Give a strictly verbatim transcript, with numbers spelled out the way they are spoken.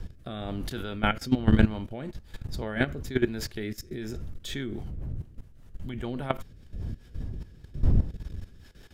um, to the maximum or minimum point. So our amplitude in this case is two. We don't have to